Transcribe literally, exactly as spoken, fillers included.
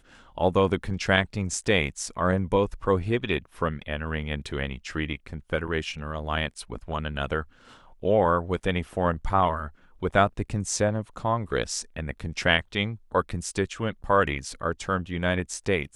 Although the contracting states are in both prohibited from entering into any treaty, confederation, or alliance with one another, or with any foreign power, without the consent of Congress, and the contracting or constituent parties are termed United States